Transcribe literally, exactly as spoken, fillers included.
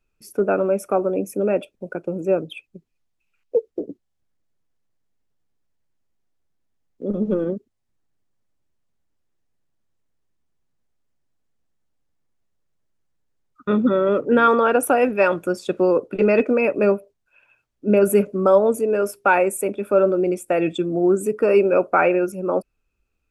estudar numa escola no ensino médio com quatorze anos. Tipo. Uhum. Uhum. Não, não era só eventos. Tipo, primeiro que me- meu, meus irmãos e meus pais sempre foram do Ministério de Música, e meu pai e meus irmãos